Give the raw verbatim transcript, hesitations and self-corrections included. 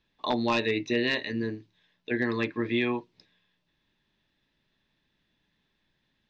on why they did it, and then they're gonna like review